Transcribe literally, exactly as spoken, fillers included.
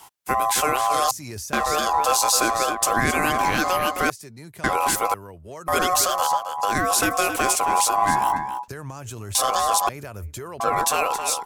See a sex requested new colors for the reward. Their modular set is made out of durable materials.